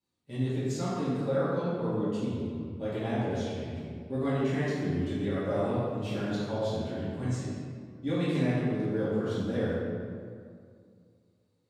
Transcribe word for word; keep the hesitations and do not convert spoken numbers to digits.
And if it's something clerical or routine, like an address change, we're going to transfer you to the Arbella Insurance Call Center in Quincy. You'll be connected with the real person there.